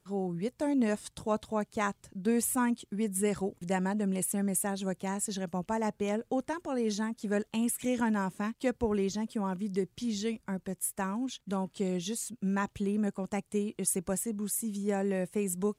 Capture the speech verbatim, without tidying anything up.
au huit un neuf, trois trois quatre, deux cinq huit zéro. Évidemment, de me laisser un message vocal si je ne réponds pas à l'appel, autant pour les gens qui veulent inscrire un enfant que pour les gens qui ont envie de piger un petit ange. Donc, euh, juste m'appeler, me contacter. C'est possible aussi via le Facebook